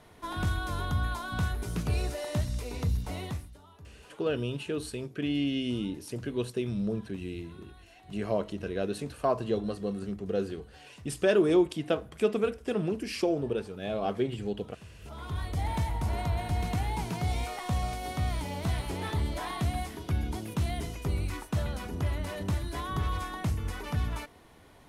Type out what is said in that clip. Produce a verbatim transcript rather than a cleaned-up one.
Particularmente, eu sempre, sempre gostei muito de, de rock, tá ligado? Eu sinto falta de algumas bandas virem pro Brasil. Espero eu que... Tá, porque eu tô vendo que tá tendo muito show no Brasil, né? A Avenged voltou pra...